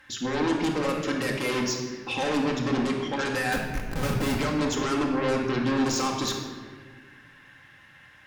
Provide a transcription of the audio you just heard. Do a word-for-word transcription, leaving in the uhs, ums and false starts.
It's rolling people up for decades. Hollywood's been a big part of that, but the governments around the world, they're doing this optics